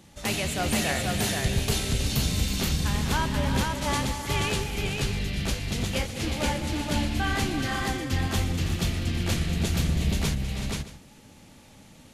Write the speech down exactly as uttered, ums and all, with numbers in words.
I guess I'll start. I'll start. I hop in a taxi and get to what you want by nine.